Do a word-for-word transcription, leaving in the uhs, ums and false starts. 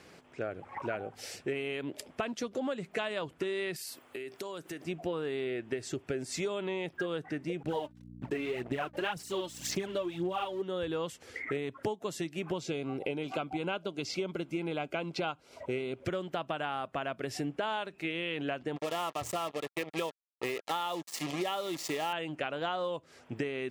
Claro, claro. Eh, Pancho, ¿cómo les cae a ustedes eh, todo este tipo de, de suspensiones, todo este tipo de, de atrasos, siendo Biguá uno de los eh, pocos equipos en, en el campeonato que siempre tiene la cancha eh, pronta para, para presentar, que en la temporada pasada, por ejemplo, Eh, ha auxiliado y se ha encargado de,